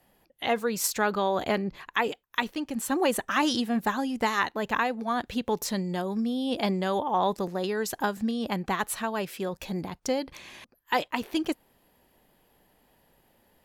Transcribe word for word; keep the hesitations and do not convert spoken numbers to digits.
every struggle. And I, I think in some ways I even value that. Like I want people to know me and know all the layers of me. And that's how I feel connected. I, I think it's